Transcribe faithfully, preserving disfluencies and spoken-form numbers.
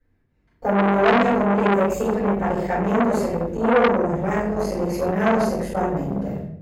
Como noventa concreta existe un emparejamiento selectivo con los rasgos seleccionados sexualmente.